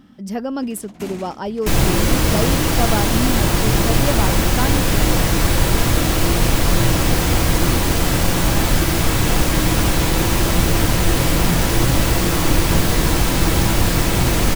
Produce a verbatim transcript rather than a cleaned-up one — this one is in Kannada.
ಝಗಮಗಿಸುತ್ತಿರುವ ಅಯೋಧ್ಯೆಯು ದೈವಿಕವಾಗಿ ಮತ್ತು ಭವ್ಯವಾಗಿ ಕಾಣುತ್ತದೆ.